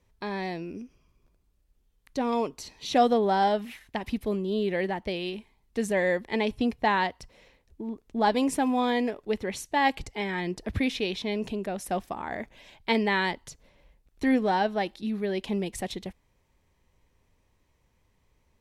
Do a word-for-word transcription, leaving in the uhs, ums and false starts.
um, don't show the love that people need or that they deserve. And I think that l- loving someone with respect and appreciation can go so far, and that through love, like, you really can make such a difference.